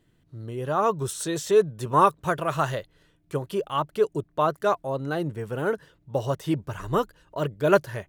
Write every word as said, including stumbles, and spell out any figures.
मेरा गुस्से से दिमाग फट रहा है क्योंकि आपके उत्पाद का ऑनलाइन विवरण बहुत ही भ्रामक और गलत है।